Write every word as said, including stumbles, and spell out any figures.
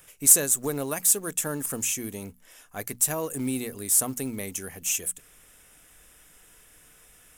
He says, when Alexa returned from shooting, I could tell immediately something major had shifted.